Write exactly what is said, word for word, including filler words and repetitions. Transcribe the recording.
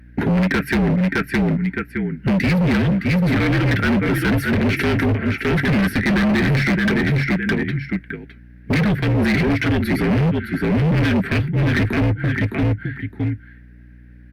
Kommunikation, Kommunikation, Kommunikation. In diesem Jahr, in diesem Jahr wieder mit einer Präsenzveranstaltung auf dem Messegelände in Stuttgart, in Stuttgart, in Stuttgart. Wieder fanden sich Aussteller zusammen, zusammen, um dem Fachpublikum, Publikum, Publikum,